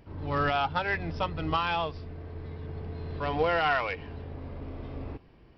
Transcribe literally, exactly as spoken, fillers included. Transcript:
We're a hundred and something miles from, where are we?